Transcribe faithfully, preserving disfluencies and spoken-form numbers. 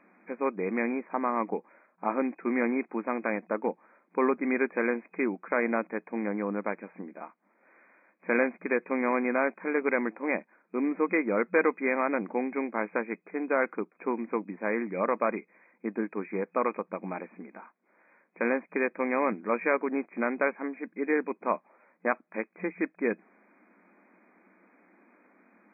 해서 네 명이 사망하고 구십이 명이 부상당했다고 볼로디미르 젤렌스키 우크라이나 대통령이 오늘 밝혔습니다. 젤렌스키 대통령은 이날 텔레그램을 통해 음속의 십 배로 비행하는 공중 발사식 킨잘 극초음속 미사일 여러 발이 이들 도시에 떨어졌다고 말했습니다. 젤렌스키 대통령은 러시아군이 지난달 삼십일일부터 약 백칠십 개